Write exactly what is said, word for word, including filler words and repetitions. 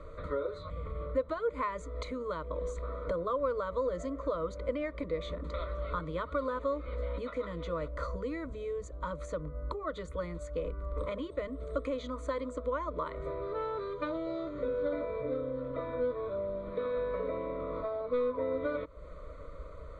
Pros? The boat has two levels. The lower level is enclosed and air-conditioned. On the upper level, you can enjoy clear views of some gorgeous landscape and even occasional sightings of wildlife.